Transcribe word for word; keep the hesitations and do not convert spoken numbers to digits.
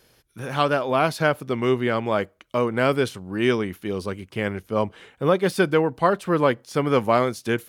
how that last half of the movie, I'm like, oh, now this really feels like a canon film. And like I said, there were parts where like some of the violence did